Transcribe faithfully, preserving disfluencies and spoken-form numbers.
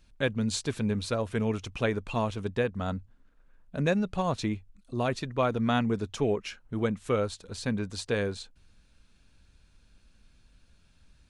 Edmund stiffened himself in order to play the part of a dead man, and then the party, lighted by the man with the torch, who went first, ascended the stairs.